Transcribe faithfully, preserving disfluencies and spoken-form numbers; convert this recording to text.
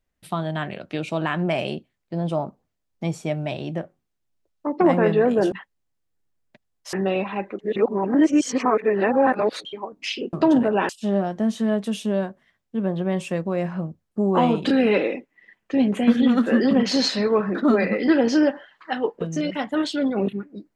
放在那里了，比如说蓝莓，就那种那些莓的。啊，但我感觉冷莓还不是我们那些洗好水，人家都挺好吃，冻的蓝是，但是就是日本这边水果也很贵。哦，对对，你在日本，日本是水果很贵，日本是哎，我我最近看他们是不是那种什么